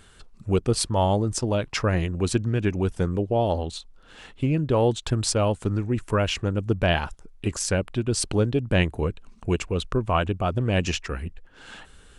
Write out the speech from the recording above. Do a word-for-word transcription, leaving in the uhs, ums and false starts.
with a small and select train, was admitted within the walls. He indulged himself in the refreshment of the bath, accepted a splendid banquet, which was provided by the magistrate,